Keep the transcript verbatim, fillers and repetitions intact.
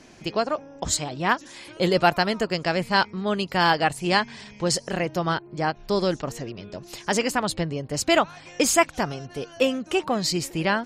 veinticuatro, o sea ya, el departamento que encabeza Mónica García pues retoma ya todo el procedimiento. Así que estamos pendientes. Pero exactamente, ¿en qué consistirá